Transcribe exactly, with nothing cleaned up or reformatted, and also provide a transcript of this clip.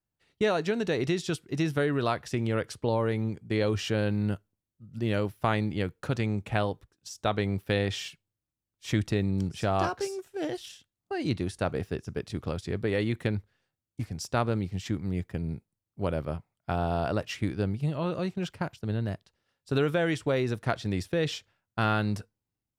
Yeah, like during the day, it is just, it is very relaxing. You're exploring the ocean, you know, find, you know, cutting kelp, stabbing fish, shooting sharks. Stabbing fish? Well, you do stab it if it's a bit too close to you. But yeah, you can, you can stab them, you can shoot them, you can, whatever, uh, electrocute them, you can, or, or you can just catch them in a net. So there are various ways of catching these fish, and